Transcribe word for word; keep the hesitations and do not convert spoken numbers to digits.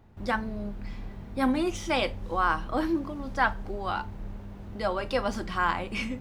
ยังยังไม่เสร็จว่ะเอ้ยมึงก็รู้จักกูอะเดี๋ยวไว้เก็บวันสุดท้าย